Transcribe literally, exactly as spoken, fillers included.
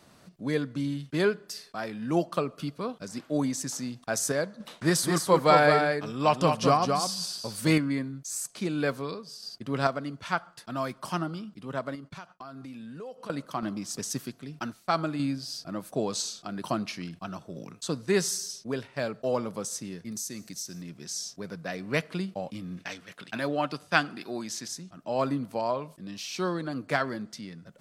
will be built by local people, as the O E C C has said. This, this will provide, provide a lot, a lot of, jobs, of jobs of varying skill levels. It will have an impact on our economy. It will have an impact on the local economy specifically, on families, and of course, on the country on a whole. So this will help all of us here in Saint Kitts and Nevis, whether directly or indirectly. And I want to thank the O E C C and all involved in ensuring and guaranteeing that